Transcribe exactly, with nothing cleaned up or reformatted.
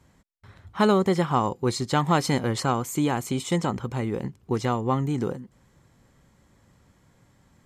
Hello， 大家好，我是彰化县儿少 C R C 宣长特派员，我叫汪立伦。